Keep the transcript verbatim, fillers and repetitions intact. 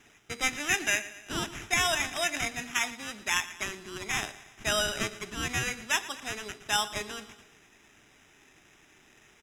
Because remember, each cell in an organism has the exact same D N A. So if the D N A is replicating itself, it needs